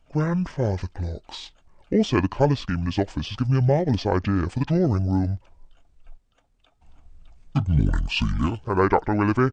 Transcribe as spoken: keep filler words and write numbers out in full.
grandfather clocks. Also, the colour scheme in his office has given me a marvellous idea for the drawing room. Good morning, Celia. Hello, Doctor Willoughby.